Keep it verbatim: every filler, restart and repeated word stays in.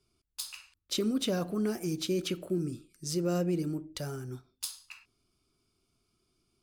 Kimu kyakuna eky'ekikumi ziba abiri mu ttaano.